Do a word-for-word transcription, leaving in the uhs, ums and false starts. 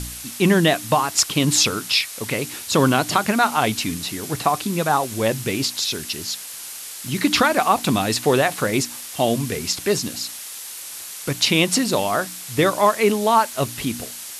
internet bots can search, okay? So we're not talking about iTunes here. We're talking about web-based searches. You could try to optimize for that phrase, home-based business. But chances are there are a lot of people